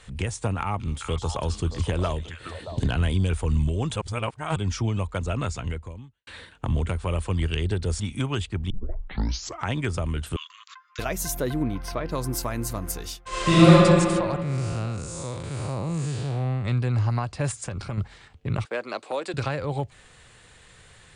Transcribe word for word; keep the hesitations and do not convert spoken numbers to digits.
Gestern Abend wird das ausdrücklich erlaubt. In einer E-Mail von Montag sei das gerade in Schulen noch ganz anders angekommen. Am Montag war davon die Rede, dass die übrig geblieben eingesammelt wird. dreißigster Juni zweitausendzweiundzwanzig. Die Testverordnung in den Hammer-Testzentren. Demnach werden ab heute drei Euro